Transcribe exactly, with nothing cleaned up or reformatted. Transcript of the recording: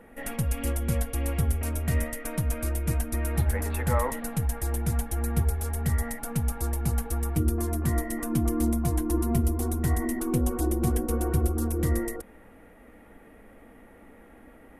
Ready to go.